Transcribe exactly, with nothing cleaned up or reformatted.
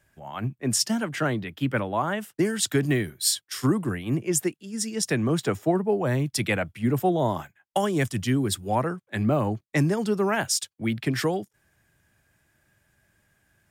lawn. Instead of trying to keep it alive, there's good news. TruGreen is the easiest and most affordable way to get a beautiful lawn. All you have to do is water and mow, and they'll do the rest. Weed control,